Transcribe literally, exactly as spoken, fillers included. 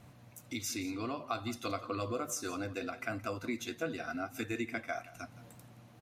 Il singolo ha visto la collaborazione della cantautrice italiana Federica Carta.